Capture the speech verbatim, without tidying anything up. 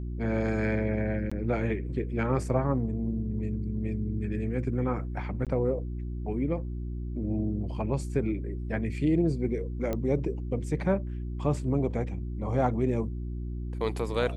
آه لا يعني انا صراحه من من من الانميات اللي انا حبيتها وهي طويله وخلصت ال... يعني في انميز بج... لا بجد بمسكها خلاص المانجا بتاعتها لو هي عجباني قوي. طب وانت صغير